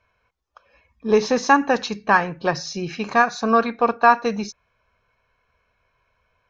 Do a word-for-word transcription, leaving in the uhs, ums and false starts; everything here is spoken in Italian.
Le sessanta città in classifica sono riportate di